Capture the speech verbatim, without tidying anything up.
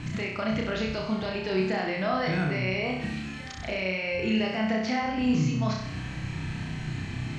de, con este proyecto junto a Lito Vitale, ¿no? De, claro. de eh, Y la canta Charlie, hicimos